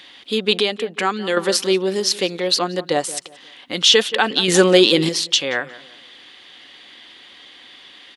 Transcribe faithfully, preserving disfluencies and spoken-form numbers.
He began to drum nervously with his fingers on the desk and shift uneasily in his chair.